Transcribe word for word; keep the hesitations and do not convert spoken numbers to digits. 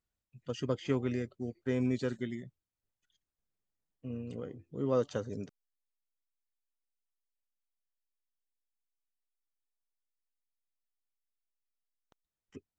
पशु पक्षियों के लिए, वो प्रेम नेचर के लिए। हम्म, वही वही बहुत अच्छा सीन था।